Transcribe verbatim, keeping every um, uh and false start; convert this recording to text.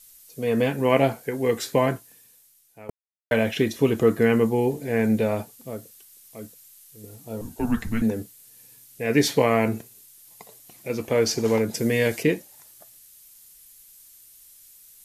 To me, a mountain rider, it works fine. Uh, actually, it's fully programmable, and uh, I, I, you know, I recommend them. Now, this one, as opposed to the one in Tamiya kit,